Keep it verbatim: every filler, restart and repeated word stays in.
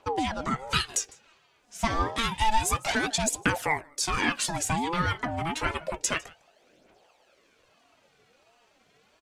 be able to fit. So it, it is a conscious effort to actually say, you know what, I'm going to try to protect